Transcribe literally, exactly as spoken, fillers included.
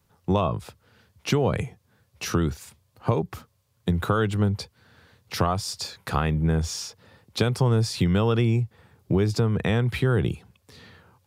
love, joy, truth, hope, encouragement, trust, kindness, gentleness, humility, wisdom, and purity.